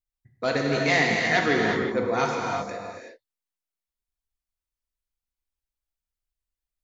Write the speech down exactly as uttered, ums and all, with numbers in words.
But in the end, everyone could laugh about it.